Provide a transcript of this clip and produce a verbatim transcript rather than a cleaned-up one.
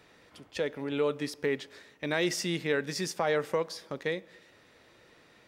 To check, reload this page. And I see here, this is Firefox, okay?